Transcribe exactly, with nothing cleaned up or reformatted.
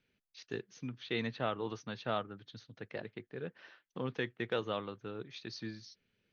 İşte sınıf şeyine çağırdı, odasına çağırdı bütün sınıftaki erkekleri. Sonra tek tek azarladı. İşte siz